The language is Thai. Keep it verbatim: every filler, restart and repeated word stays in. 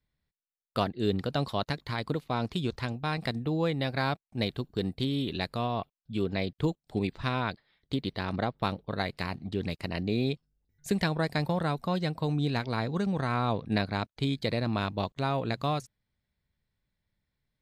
ก่อนอื่นก็ต้องขอทักทายคุณผู้ฟังที่อยู่ทางบ้านกันด้วยนะครับในทุกพื้นที่และก็อยู่ในทุกภูมิภาคที่ติดตามรับฟังรายการอยู่ในขณะนี้ซึ่งทางรายการของเราก็ยังคงมีหลากหลายเรื่องราวนะครับที่จะได้นำมาบอกเล่าและก็